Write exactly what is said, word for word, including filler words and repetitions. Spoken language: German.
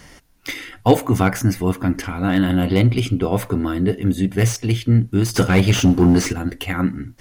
Aufgewachsen ist Wolfgang Thaler in einer ländlichen Dorfgemeinde im südwestlichen österreichischen Bundesland Kärnten.